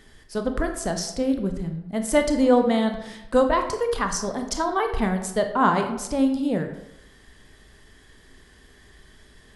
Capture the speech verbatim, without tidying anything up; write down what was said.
So the princess stayed with him and said to the old man, "Go back to the castle and tell my parents that I am staying here."